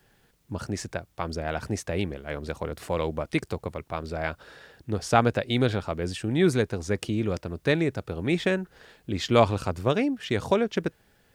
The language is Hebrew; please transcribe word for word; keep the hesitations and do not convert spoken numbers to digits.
מכניס את ה... פעם זה היה להכניס את האימייל, היום זה יכול להיות follow בטיקטוק, אבל פעם זה היה שם את האימייל שלך באיזשהו ניוזלטר, זה כאילו אתה נותן לי את הפרמישן לשלוח לך דברים, שיכול להיות